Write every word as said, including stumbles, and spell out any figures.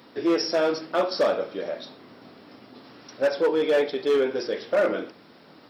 hear sounds outside of your head. That's what we're going to do in this experiment.